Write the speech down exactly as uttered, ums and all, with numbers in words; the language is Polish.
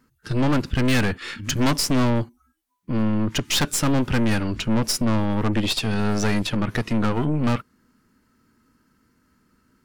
ten moment premiery, czy mocno, czy przed samą premierą, czy mocno robiliście zajęcia marketingowe?